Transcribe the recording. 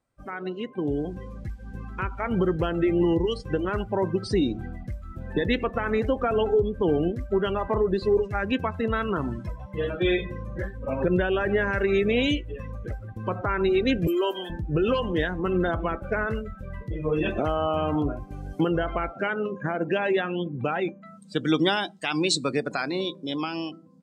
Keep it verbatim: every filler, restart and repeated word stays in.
Petani itu akan berbanding lurus dengan produksi. Jadi petani itu kalau untung udah nggak perlu disuruh lagi pasti nanam. Kendalanya hari ini petani ini belum belum ya mendapatkan um, mendapatkan harga yang baik. Sebelumnya kami sebagai petani memang